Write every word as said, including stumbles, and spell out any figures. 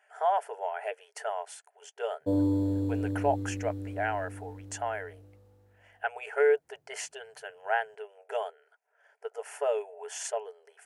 Half of our heavy task was done when the clock struck the hour for retiring, and we heard the distant and random gun that the foe was sullenly